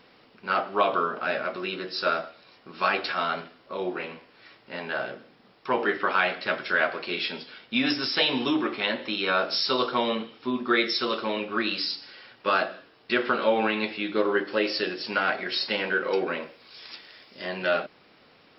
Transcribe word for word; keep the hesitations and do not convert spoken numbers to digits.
not rubber. I, I believe it's a Viton O-ring, and uh, appropriate for high temperature applications. Use the same lubricant, the uh, silicone, food grade silicone grease, but different O-ring. If you go to replace it, it's not your standard O-ring. And uh,